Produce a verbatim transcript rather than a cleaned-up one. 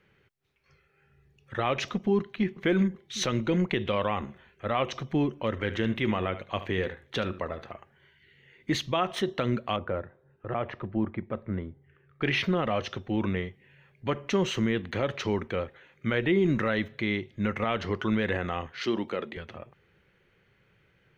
راج کپور کی فلم سنگم کے دوران راج کپور اور ویجنتی مالا کا افیئر چل پڑا تھا۔ اس بات سے تنگ آ کر راج کپور کی پتنی کرشنا راج کپور نے بچوں سمیت گھر چھوڑ کر میرین ڈرائیو کے نٹراج ہوٹل میں رہنا شروع کر دیا تھا۔